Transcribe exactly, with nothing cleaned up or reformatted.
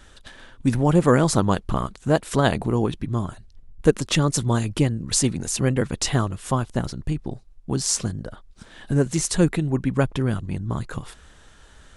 With whatever else I might part, that flag would always be mine. That the chance of my again receiving the surrender of a town of five thousand people was slender, and that this token would be wrapped around me in my coffin.